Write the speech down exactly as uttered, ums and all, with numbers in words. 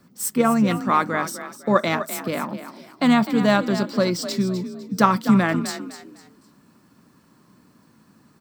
scaling in progress, or at scale. And after that, there's a place to document